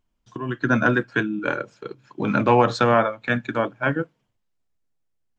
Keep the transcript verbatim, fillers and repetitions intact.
سكرول كده نقلب في ال... في... في- وندور سوا على مكان كده ولا حاجة.